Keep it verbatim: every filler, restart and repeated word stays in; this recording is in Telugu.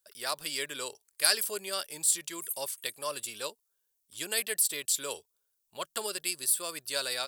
యాభై ఏడులో కాలిఫోర్నియా ఇన్స్టిట్యూట్ ఆఫ్ టెక్నాలజీలో యునైటెడ్ స్టేట్స్లో మొట్టమొదటి విశ్వవిద్యాలయ